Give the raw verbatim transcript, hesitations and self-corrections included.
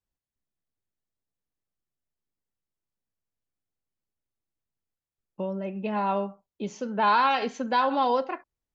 Pô, legal. Isso dá, isso dá uma outra